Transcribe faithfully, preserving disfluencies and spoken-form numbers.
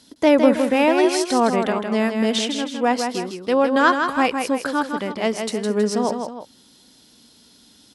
They were fairly started on their mission of rescue. They were not quite so confident as to the result.